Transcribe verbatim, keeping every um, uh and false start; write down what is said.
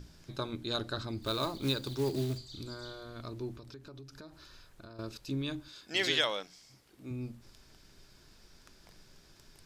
tam Jarka Hampela, nie, to było u e, albo u Patryka Dudka e, w teamie. Nie gdzie, widziałem. M,